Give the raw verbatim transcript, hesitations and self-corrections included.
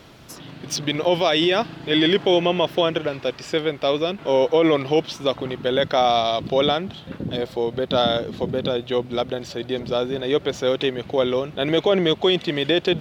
It's been over a year. Nililipa mama four hundred thirty-seven thousand, all on hopes za kunipeleka Poland eh, for better for better job, labda nisaidie mzazi, na hiyo pesa yote imekuwa loan na nimekuwa nimekuwa intimidated.